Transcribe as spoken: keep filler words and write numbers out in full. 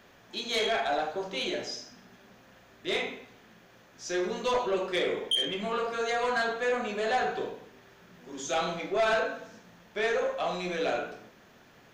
y llega a las costillas. Bien, segundo bloqueo, el mismo bloqueo diagonal pero nivel alto, cruzamos igual pero a un nivel alto.